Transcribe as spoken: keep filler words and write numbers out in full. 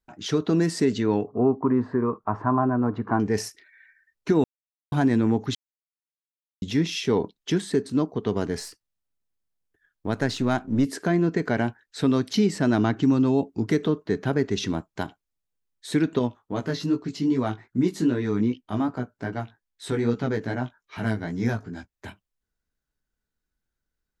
ショートメッセージをお送りする朝マナの時間です。今日、ヨハネの黙示じゅっ章じゅっ節の言葉です。私は御使いの手からその小さな巻物を受け取って食べてしまった。すると私の口には蜜のように甘かったが、それを食べたら腹が苦くなった。